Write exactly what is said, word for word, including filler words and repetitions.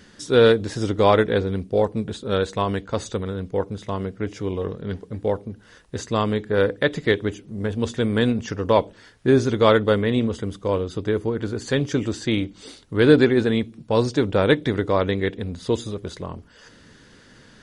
Uh, this is regarded as an important uh, Islamic custom and an important Islamic ritual or an important Islamic uh, etiquette which Muslim men should adopt. This is regarded by many Muslim scholars. So therefore it is essential to see whether there is any positive directive regarding it in the sources of Islam.